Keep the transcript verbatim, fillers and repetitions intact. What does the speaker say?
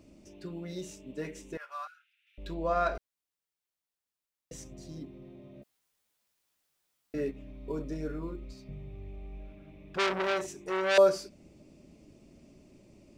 tuis dextera tua esqui oderut pones eos